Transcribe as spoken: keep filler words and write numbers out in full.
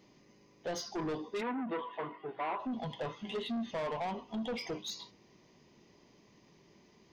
Das Kolloquium wird von privaten und öffentlichen Förderern unterstützt.